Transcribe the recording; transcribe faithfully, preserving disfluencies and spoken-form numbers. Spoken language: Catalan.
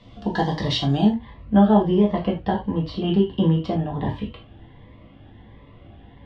època de creixement, no gaudia d'aquest toc mig líric i mig etnogràfic.